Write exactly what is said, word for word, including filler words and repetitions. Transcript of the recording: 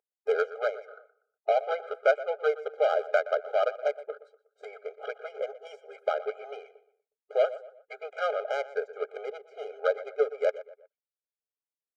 The disclaimer. Offering professional-grade supplies backed by product experts, so you can quickly and easily find what you need. Plus, you can count on access to a committed team ready to go the extra.